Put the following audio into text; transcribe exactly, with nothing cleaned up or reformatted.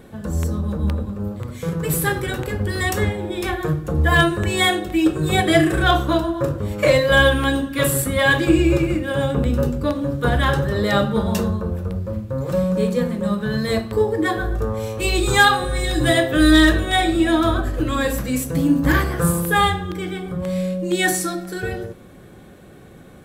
Mi sangre aunque plebeya también tiñe de rojo el alma en que se anida mi incomparable amor. Ella de noble cuna y yo humilde plebeyo, no es distinta la sangre ni es otro el